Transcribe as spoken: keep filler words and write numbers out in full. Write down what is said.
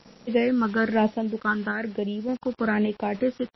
गए, मगर राशन दुकानदार गरीबों को पुराने कांटे से